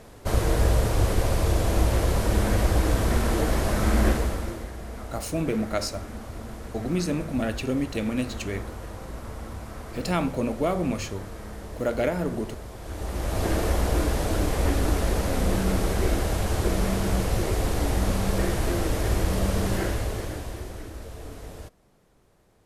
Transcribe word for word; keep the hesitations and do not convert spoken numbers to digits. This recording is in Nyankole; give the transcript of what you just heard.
Kafumbe mukasa ogumizemu kumara kilomita emwe n'ekicweka heta aha mukono gwa bumosho kuragara aha ruguuto